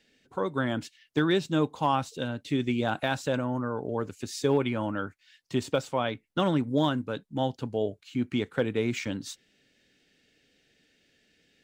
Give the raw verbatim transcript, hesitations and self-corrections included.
programs, there is no cost uh, to the uh, asset owner or the facility owner to specify not only one, but multiple C U P E accreditations.